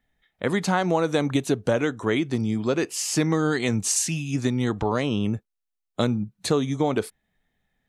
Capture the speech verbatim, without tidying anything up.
Every time one of them gets a better grade than you, let it simmer and seethe in your brain until you go into